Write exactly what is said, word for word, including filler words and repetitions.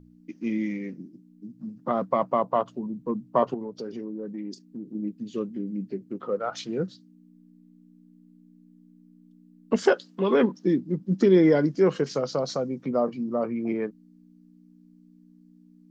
et pas pas pas pas trop pas trop longtemps j'ai regardé un épisode de huit de Kardashians. En fait, moi-même, télé-réalité, en fait, ça, ça, ça décrit la vie, la vie réelle.